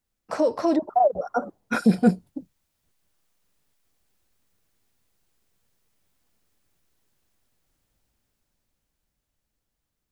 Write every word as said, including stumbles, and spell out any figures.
扣扣就扣吧。